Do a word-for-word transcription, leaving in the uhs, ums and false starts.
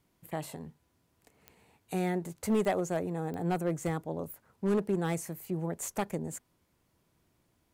profession. And to me that was a, you know, another example of, wouldn't it be nice if you weren't stuck in this